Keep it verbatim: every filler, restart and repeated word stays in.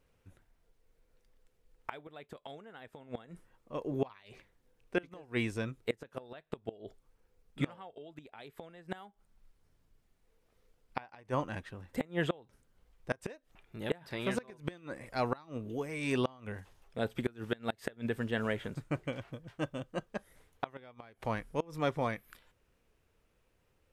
I would like to own an iPhone one. Uh, why? There's no reason. It's a collectible. Do you no. know how old the iPhone is now? I, I don't actually. Ten years old. That's it? Yep, yeah. ten years Feels like old. It's been around way longer. That's because there's been like seven different generations. I forgot my point. What was my point?